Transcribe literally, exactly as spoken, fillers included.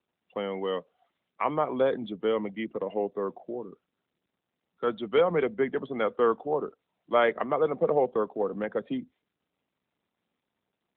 playing well. I'm not letting JaVale McGee for the whole third quarter because JaVale made a big difference in that third quarter. Like, I'm not letting him put the whole third quarter, man, because he